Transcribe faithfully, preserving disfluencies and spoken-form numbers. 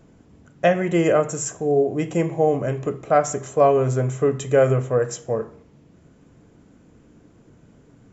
Every day after school, we came home and put plastic flowers and fruit together for export.